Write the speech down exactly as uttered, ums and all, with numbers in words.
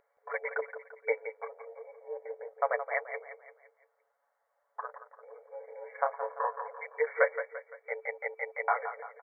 different in, in, in, in our